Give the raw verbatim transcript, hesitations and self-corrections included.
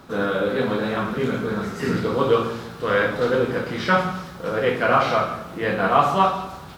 E, imamo jedan primjer koji nam se sinoć dogodio, to je, to je velika kiša, rijeka Raša je narasla